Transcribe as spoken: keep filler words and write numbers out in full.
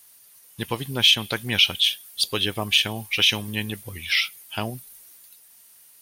Nie powinnaś się tak mieszać. Spodziewam się, że się mnie nie boisz, he?